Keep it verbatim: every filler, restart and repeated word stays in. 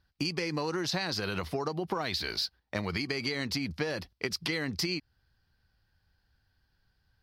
eBay Motors has it at affordable prices. And with eBay Guaranteed Fit, it's guaranteed.